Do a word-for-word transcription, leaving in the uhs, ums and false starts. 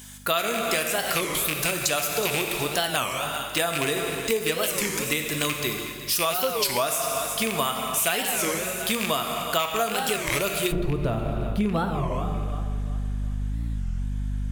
कारण त्याचा खप सुद्धा जास्त होत होता ना, त्यामुळे ते व्यवस्थित देत नव्हते. श्वासोच्छ्वास किंवा साईज किंवा कापडामध्ये फरक येत होता किंवा